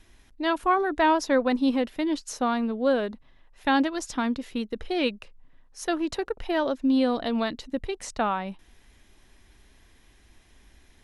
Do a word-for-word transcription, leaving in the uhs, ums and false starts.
Now Farmer Bowser, when he had finished sawing the wood, found it was time to feed the pig. So he took a pail of meal and went to the pigsty.